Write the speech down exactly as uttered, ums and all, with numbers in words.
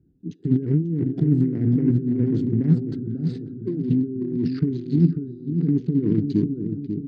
Ce dernier, à cause de la malveillance de Bart, le choisit comme son héritier.